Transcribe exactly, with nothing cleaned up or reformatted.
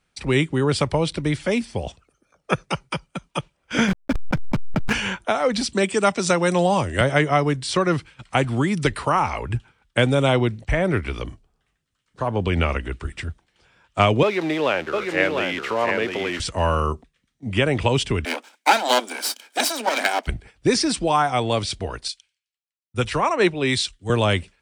week we were supposed to be faithful. I would just make it up as I went along. I, I, I would sort of, I'd read the crowd, and then I would pander to them. Probably not a good preacher. Uh, William Nylander William and Nylander the Toronto and Maple the... Leafs are getting close to it. I love this. This is what happened. This is why I love sports. The Toronto Maple Leafs were like,